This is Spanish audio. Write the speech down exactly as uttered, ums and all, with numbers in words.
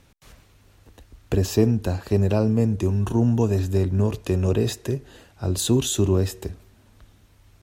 Presenta generalmente un rumbo desde el norte-noreste al sur-suroeste.